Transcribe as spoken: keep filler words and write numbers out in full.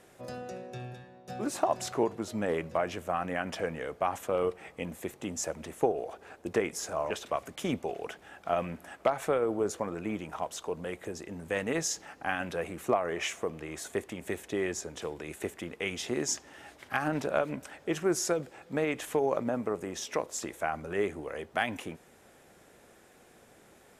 This harpsichord was made by Giovanni Antonio Baffo in fifteen seventy-four. The dates are just above the keyboard. Um, Baffo was one of the leading harpsichord makers in Venice, and uh, he flourished from the fifteen fifties until the fifteen eighties. And um, it was uh, made for a member of the Strozzi family, who were a banking